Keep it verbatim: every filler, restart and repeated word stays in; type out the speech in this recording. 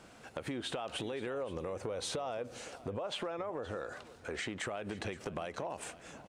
A few stops later on the northwest side, the bus ran over her as she tried to take the bike off.